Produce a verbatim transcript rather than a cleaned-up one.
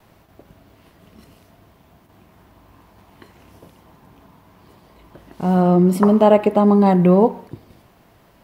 Um, sementara kita mengaduk,